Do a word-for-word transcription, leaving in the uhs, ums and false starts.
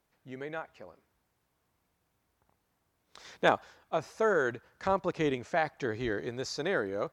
you may not kill him. Now, a third complicating factor here in this scenario